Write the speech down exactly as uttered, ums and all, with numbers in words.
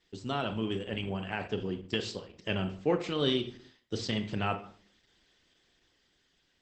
was not a movie that anyone actively disliked. And unfortunately, the same cannot